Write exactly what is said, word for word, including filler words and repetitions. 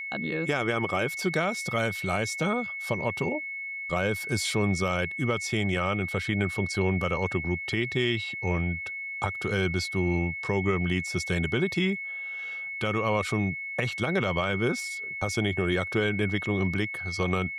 Adios. Ja, wir haben Ralf zu Gast, Ralf Leister von Otto. Ralf ist schon seit über zehn Jahren in verschiedenen Funktionen bei der Otto Group tätig und aktuell bist du Program Lead Sustainability. Da du aber schon echt lange dabei bist, hast du nicht nur die aktuellen Entwicklungen im Blick, sondern